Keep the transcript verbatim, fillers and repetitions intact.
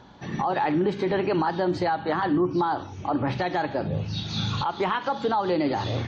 और एडमिनिस्ट्रेटर के माध्यम से आप यहाँ लूटमार और भ्रष्टाचार कर रहे हो। आप यहाँ कब चुनाव लेने जा रहे हो?